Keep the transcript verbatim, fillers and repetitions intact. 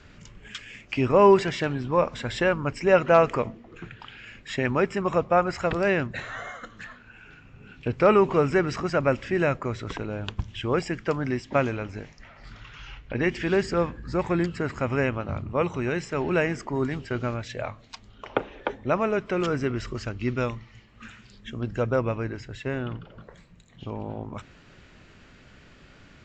כי ראו שהשם, שהשם מצליח דרכו, שהם מועצים בכל פעם חבריהם. ותולו כל זה בזכות הבעל תפילה הכוסר שלהם, שהוא עוסק תמיד להספלל על זה. על ידי תפילה סוף זוכו למצוא את חבריהם הנ"ל, והולכו יועסר אולי יזכו למצוא גם השאר. למה לא תולו את זה בזכות הגיבר, שהוא מתגבר בעבודת השם?